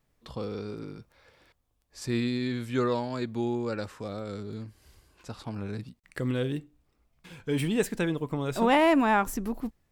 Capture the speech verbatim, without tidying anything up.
Euh, c'est violent et beau à la fois. Euh, ça ressemble à la vie. Comme la vie. Euh, Julie, est-ce que tu avais une recommandation ? Ouais, moi, alors c'est beaucoup